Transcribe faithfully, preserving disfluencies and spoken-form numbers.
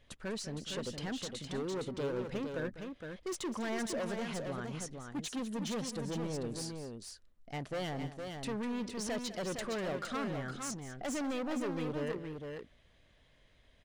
person should attempt to do with a daily paper is to glance over the headlines, which give the gist of the news, and then to read such editorial comments as enable the reader